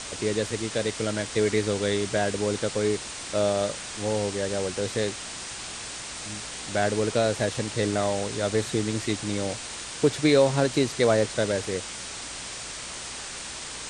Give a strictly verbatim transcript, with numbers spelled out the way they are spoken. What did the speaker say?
होती है, जैसे कि करिकुलम एक्टिविटीज़ हो गई, बैट बॉल का कोई आ, वो हो गया, क्या बोलते हैं उसे, बैट बॉल का सेशन खेलना हो या फिर स्विमिंग सीखनी हो, कुछ भी हो, हर चीज़ के बाद एक्स्ट्रा पैसे।